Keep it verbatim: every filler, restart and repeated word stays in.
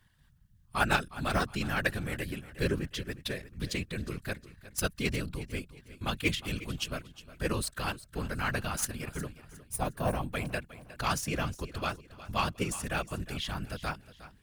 ஆனால் மராத்தி நாடக மேடையில் பெருவெற்றி பெற்ற விஜய் டெண்டுல்கர், சத்யதேவ் துபே, மகேஷ் எல் குஞ்ச்வர், பெரோஸ் கான் போன்ற நாடக ஆசிரியர்களும், சாக்காராம் பைண்டர், காசிராம் கொத்வால், வாதே சிராபந்தி சாந்ததா,